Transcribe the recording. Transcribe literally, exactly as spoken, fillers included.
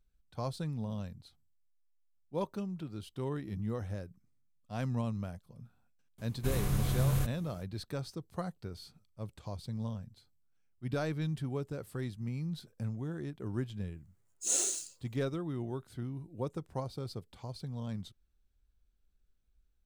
Tossing Lines. Welcome to The Story in Your Head. I'm Ron Macklin, and today Michelle and I discuss the practice of tossing lines. We dive into what that phrase means and where it originated. Together we will work through what the process of tossing lines